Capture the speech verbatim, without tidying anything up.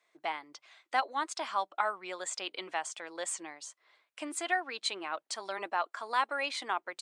Bend that wants to help our real estate investor listeners. Consider reaching out to learn about collaboration opportunities